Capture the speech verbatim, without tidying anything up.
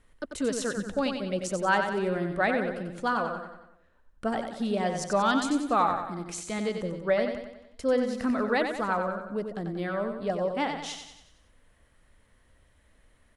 Up to a certain point, it makes a livelier and brighter-looking flower. But he has gone too far and extended the red till it has become a red flower with a narrow yellow edge.